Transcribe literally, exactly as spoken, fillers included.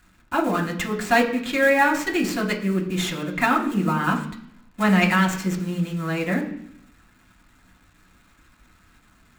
I wanted to excite your curiosity so that you would be sure to come, he laughed, when I asked his meaning later.